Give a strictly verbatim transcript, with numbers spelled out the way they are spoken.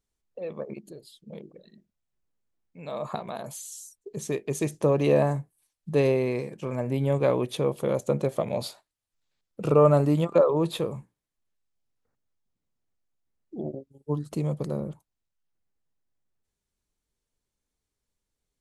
El vaguito es muy bueno. No, jamás. Ese- esa historia de Ronaldinho Gaucho fue bastante famosa. Ronaldinho Gaucho, última palabra.